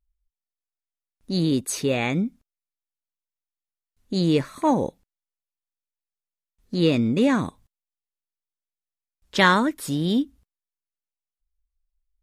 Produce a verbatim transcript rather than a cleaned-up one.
以前，以后，饮料，着急。